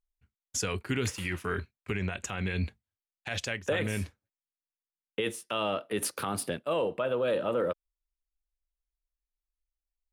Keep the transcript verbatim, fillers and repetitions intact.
So kudos to you for putting that time in. Hashtag time Thanks. in. It's uh, it's constant. Oh, by the way, other